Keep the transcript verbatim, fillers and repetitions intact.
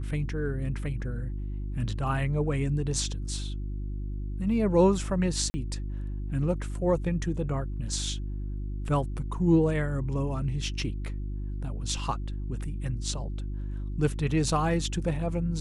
fainter and fainter, and dying away in the distance. Then he arose from his seat and looked forth into the darkness, felt the cool air blow on his cheek that was hot with the insult, lifted his eyes to the heavens,